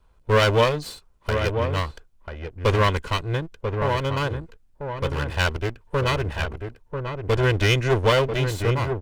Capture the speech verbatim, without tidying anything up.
Where I was, I yet knew not, whether on the continent, or on an island, whether inhabited, or not inhabited, whether in danger of wild beasts or not.